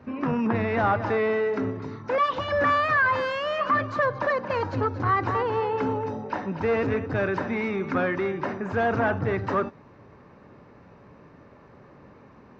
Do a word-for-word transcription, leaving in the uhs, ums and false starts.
तुम्हें आते नहीं, मैं आई हूँ छुप के छुपाते। देर कर दी बड़ी, जरा देखो।